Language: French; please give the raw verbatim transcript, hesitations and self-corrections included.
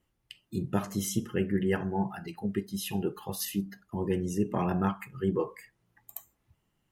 Il participe régulièrement à des compétitions de CrossFit organisées par la marque Reebok.